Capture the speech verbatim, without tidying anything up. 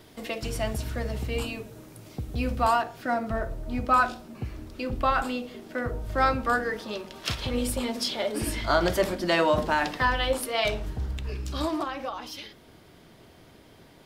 fifty cents for the food you you bought from Bur you bought you bought me for from Burger King. Kenny Sanchez. Um, that's it for today, Wolfpack. Have a nice day. Oh my gosh.